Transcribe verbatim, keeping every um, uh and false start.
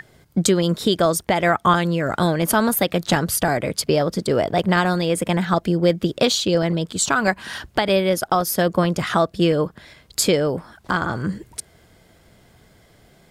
doing Kegels better on your own. It's almost like a jump starter to be able to do it. Like, not only is it going to help you with the issue and make you stronger, but it is also going to help you to um,